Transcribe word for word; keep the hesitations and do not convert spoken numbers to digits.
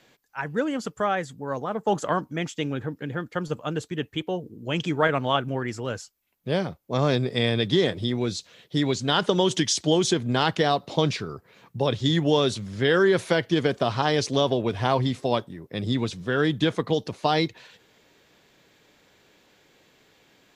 I really am surprised where a lot of folks aren't mentioning when, in terms of undisputed people, Wanky Wright on a lot more of these lists. Yeah. Well, and, and again, he was, he was not the most explosive knockout puncher, but he was very effective at the highest level with how he fought you. And he was very difficult to fight.